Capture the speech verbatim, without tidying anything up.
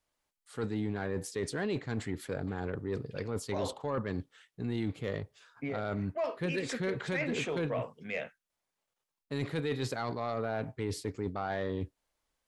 for the United States or any country for that matter, really. Like, let's say well, it was Corbyn in the U K. Yeah. Um, well, could it's they, a could, potential could, could, problem, yeah. And could they just outlaw that basically by